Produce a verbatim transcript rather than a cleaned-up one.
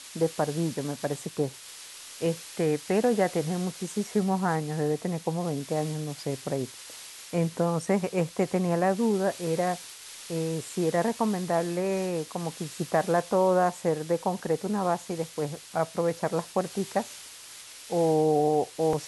de Pardillo, me parece que es. Este, pero ya tiene muchísimos años, debe tener como veinte años, no sé, por ahí. Entonces, este, tenía la duda, era eh, si era recomendable como que quitarla toda, hacer de concreto una base y después aprovechar las puerticas, o, o